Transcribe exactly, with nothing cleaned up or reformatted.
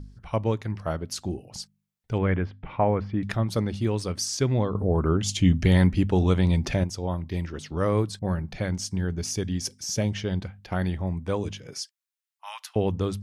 public and private schools. The latest policy comes on the heels of similar orders to ban people living in tents along dangerous roads or in tents near the city's sanctioned tiny home villages. All told, those